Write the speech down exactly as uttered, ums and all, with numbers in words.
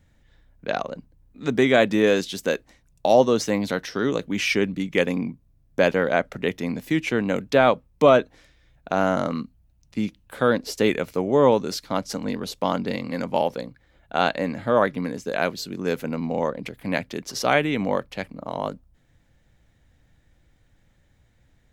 valid. The big idea is just that all those things are true. Like, we should be getting better at predicting the future, no doubt. But um, the current state of the world is constantly responding and evolving. Uh, and her argument is that obviously we live in a more interconnected society, a more technological.